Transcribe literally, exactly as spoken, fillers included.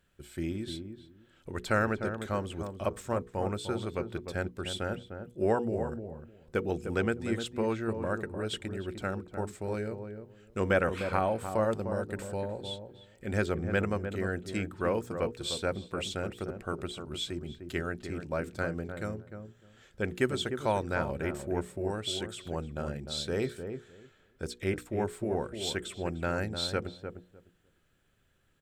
fees, a retirement that comes with upfront bonuses of up to ten percent or more that will limit the exposure of market risk in your retirement portfolio, no matter how far the market falls, and has a minimum guaranteed growth of up to seven percent for the purpose of receiving guaranteed lifetime income, then give us a call now at eight four four, six one nine, SAFE. That's eight four four, six one nine, seven...